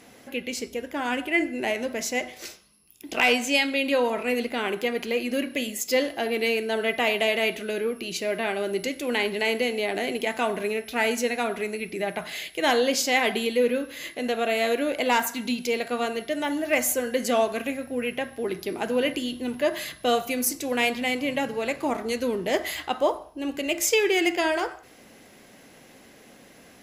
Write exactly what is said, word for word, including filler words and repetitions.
കിട്ടി. ശരിക്കും അത് കാണിക്കണുണ്ടായിരുന്നു, പക്ഷേ ട്രൈ ചെയ്യാൻ വേണ്ടി ഓർഡർ ഇതിൽ കാണിക്കാൻ പറ്റില്ല. ഇതൊരു പേസ്റ്റൽ അങ്ങനെ നമ്മുടെ ടൈഡൈഡ് ആയിട്ടുള്ളൊരു ടീഷർട്ടാണ് വന്നിട്ട് ടു നയൻറ്റി നയൻ്റെ തന്നെയാണ്. എനിക്ക് ആ കൗണ്ടറിങ്ങനെ ട്രൈ ചെയ്യുന്ന കൗണ്ടറിൽ നിന്ന് കിട്ടിയതാട്ടോ. എനിക്ക് നല്ല ഇഷ്ടമായി. അടിയിൽ ഒരു എന്താ പറയുക ഒരു എലാസ്റ്റിക് ഡീറ്റെയിലൊക്കെ വന്നിട്ട് നല്ല രസമുണ്ട്. ജോഗറിനൊക്കെ കൂടിയിട്ട് പൊളിക്കും. അതുപോലെ ടീ നമുക്ക് പെർഫ്യൂംസ് ടു നയൻറ്റി നയൻ്റെ ഉണ്ട്, അതുപോലെ കുറഞ്ഞതും ഉണ്ട്. അപ്പോൾ നമുക്ക് നെക്സ്റ്റ് വീഡിയോയിൽ കാണാം.